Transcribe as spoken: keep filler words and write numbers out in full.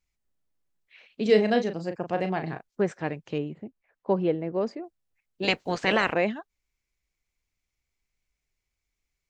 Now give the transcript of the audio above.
Y yo dije, no, yo no soy capaz de manejar. Pues Karen, ¿qué hice? Cogí el negocio, le puse la reja